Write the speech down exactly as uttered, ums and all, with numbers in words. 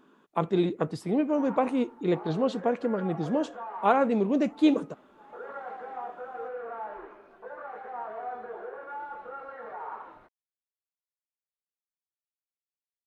Από τη, από τη στιγμή που υπάρχει ηλεκτρισμός, υπάρχει και μαγνητισμός, άρα δημιουργούνται κύματα.